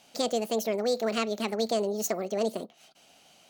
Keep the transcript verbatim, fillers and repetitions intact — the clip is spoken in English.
can't do the things during the week and what have you, you have the weekend and you just don't want to do anything.